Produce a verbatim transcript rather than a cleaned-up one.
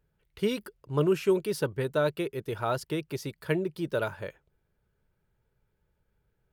ठीक, मनुष्यों की सभ्यता के इतिहास के किसी खंड की तरह है